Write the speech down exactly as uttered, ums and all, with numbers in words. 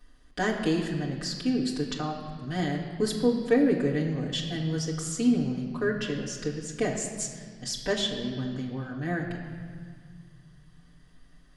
That gave him an excuse to talk with a man who spoke very good English and was exceedingly courteous to his guests, especially when they were American.